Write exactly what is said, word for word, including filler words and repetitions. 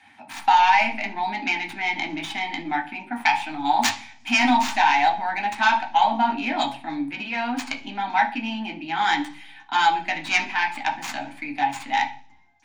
five enrollment management, admission, and marketing professionals, panel style, who are going to talk all about yield, from videos to email marketing and beyond. Uh, we've got a jam-packed episode for you guys today.